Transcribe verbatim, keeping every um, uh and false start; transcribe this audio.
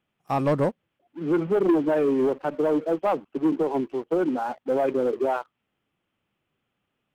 አሎዶ ዝርዝር ላይ ወታደራዊ ተግባር ትግል ተሆንቶሰና በዋይ ደረጃ